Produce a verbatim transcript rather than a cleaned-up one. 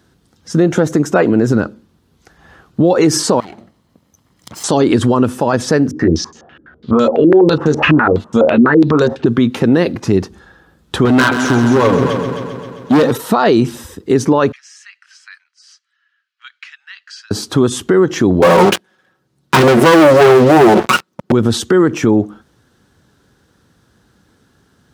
It's an interesting statement, isn't it? What is sight? Sight is one of five senses that all of us have that enable us to be connected to a natural world. Yet faith is like a sixth sense that connects us to a spiritual world and a very real walk with a spiritual